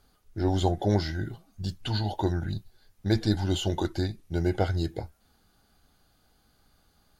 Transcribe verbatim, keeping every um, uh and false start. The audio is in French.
Je vous en conjure, dites toujours comme lui, mettez-vous de son côté, ne m'épargnez pas.